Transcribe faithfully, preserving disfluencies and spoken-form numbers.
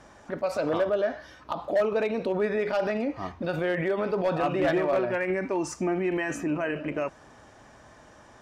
के पास अवेलेबल है, आप कॉल करेंगे तो भी दिखा देंगे। हाँ। तो वीडियो में तो बहुत जल्दी आने वाला है। करेंगे तो उसमें भी मैं सिल्वर रेप्लिका